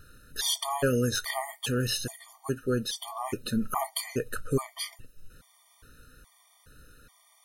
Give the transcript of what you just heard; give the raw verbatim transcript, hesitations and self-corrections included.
The style is characteristic of Woodward's light and archaic poetry.